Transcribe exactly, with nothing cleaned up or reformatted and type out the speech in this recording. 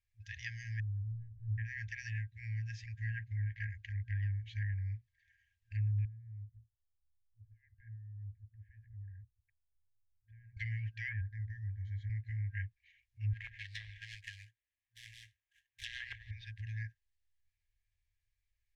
teníamos prácticamente que tener como más de cinco años que, que, que no peleamos, o sea que no, no nos daba que me gustaba ya tampoco, entonces somos como que un entonces por ahí.